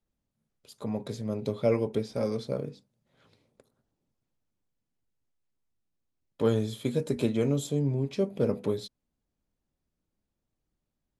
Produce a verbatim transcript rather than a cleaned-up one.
pues como que se me antoja algo pesado, ¿sabes? Pues fíjate que yo no soy mucho, pero pues